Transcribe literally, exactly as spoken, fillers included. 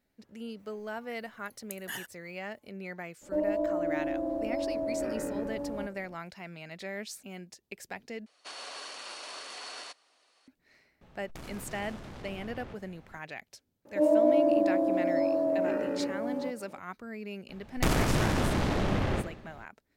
the beloved Hot Tomato Pizzeria in nearby Fruita, Colorado. They actually recently sold it to one of their longtime managers and expected, but instead they ended up with a new project. They're filming a documentary about the challenges of operating independent restaurants in Lake Moab.